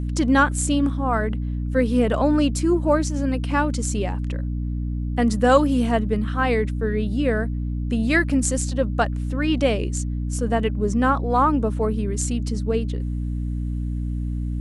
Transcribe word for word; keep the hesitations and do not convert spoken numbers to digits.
did not seem hard, for he had only two horses and a cow to see after. And though he had been hired for a year, the year consisted of but three days, so that it was not long before he received his wages.